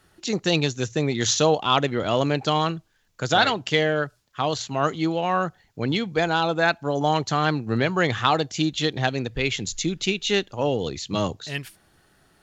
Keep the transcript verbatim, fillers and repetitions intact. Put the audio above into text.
Teaching thing is the thing that you're so out of your element on, because right. I don't care how smart you are. When you've been out of that for a long time, remembering how to teach it and having the patience to teach it, holy smokes. And